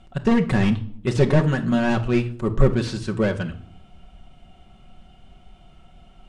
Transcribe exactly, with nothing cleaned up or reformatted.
A third kind is a government monopoly for purposes of revenue.